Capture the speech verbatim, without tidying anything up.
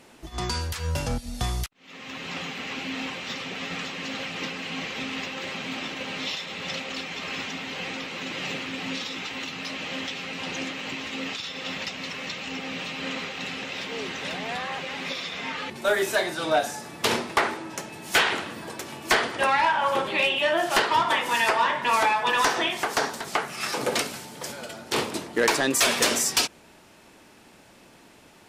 thirty seconds or less. Nora, I will trade you this on call nine one oh one. Nora, one oh one please. You're at ten seconds.